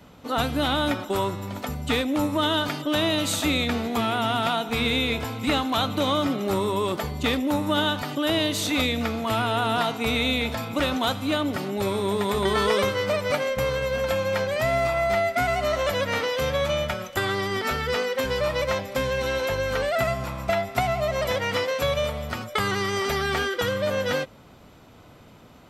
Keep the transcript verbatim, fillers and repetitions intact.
Αγαπώ και μου βάλε σημάδι, διαμαντό μου, και μου βάλε σημάδι, βρε μάτια μου.